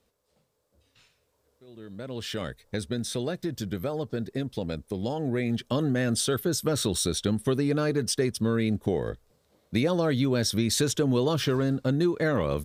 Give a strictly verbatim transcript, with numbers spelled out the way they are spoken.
Builder Metal Shark has been selected to develop and implement the long-range unmanned surface vessel system for the United States Marine Corps. The L R U S V system will usher in a new era of